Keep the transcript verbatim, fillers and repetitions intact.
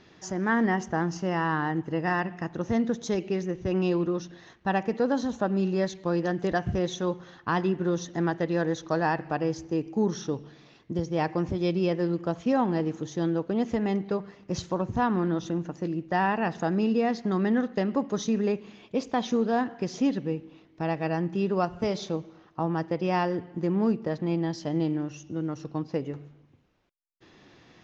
semana estánse a entregar catrocentos cheques de cen euros para que todas as familias poidan ter acceso a libros e material escolar para este curso. Desde a Concellería de Educación e Difusión do Coñecemento esforzámonos en facilitar ás familias no menor tempo posible esta axuda que sirve para garantir o acceso ao material de moitas nenas e nenos do noso concello.